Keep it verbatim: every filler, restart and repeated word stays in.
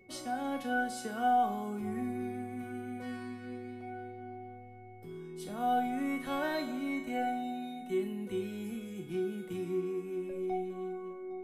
下着小雨，小雨它一点一点滴滴